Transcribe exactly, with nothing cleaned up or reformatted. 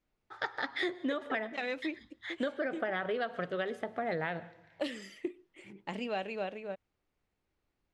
No, Ya para, me fui. no, pero para arriba, Portugal está para el lado. Arriba, arriba, arriba.